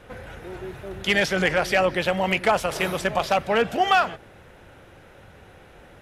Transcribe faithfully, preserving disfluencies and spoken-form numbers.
¿Quién es el desgraciado que llamó a mi casa haciéndose pasar por el Puma?